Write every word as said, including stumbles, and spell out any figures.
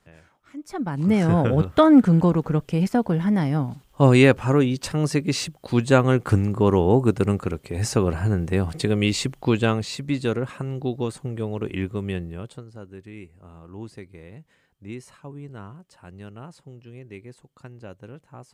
네. 한참 많네요. 어떤 근거로 그렇게 해석을 하나요? 어, 예, 바로 이 창세기 십구 장을 근거로 그들은 그렇게 해석을 하는데요. 지금 이 십구 장 십이 절을 한국어 성경으로 읽으면요, 천사들이 어, 롯에게 네 사위나 자녀나 성중에 내게 속한 자들을 다